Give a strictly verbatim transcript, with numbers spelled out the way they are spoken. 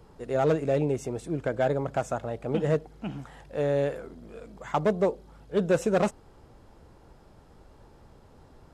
ilaalada ilaalinaysay mas'uulka gaariga markaas saarnay kamid ahayd ee xabadda cidda sida